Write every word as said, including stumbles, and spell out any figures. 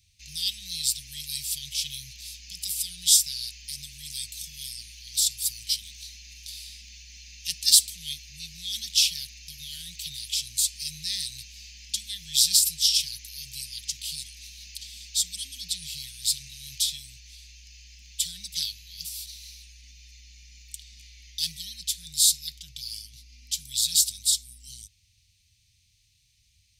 Not only is the relay functioning, but the thermostat and the relay coil are also functioning. At this point, we want to check the wiring connections and then do a resistance check of the electric heater. So what I'm going to do here is I'm going to turn the power off. I'm going to turn the selector dial to resistance or on.